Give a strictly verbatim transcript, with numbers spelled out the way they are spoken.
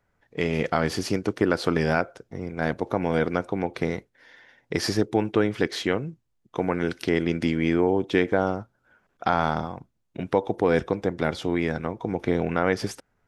Eh, a veces siento que la soledad en la época moderna como que es ese punto de inflexión, como en el que el individuo llega a un poco poder contemplar su vida, ¿no? Como que una vez